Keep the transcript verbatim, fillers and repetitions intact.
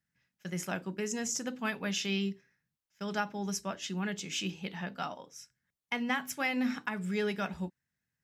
for this local business to the point where she filled up all the spots she wanted to. She hit her goals. And that's when I really got hooked.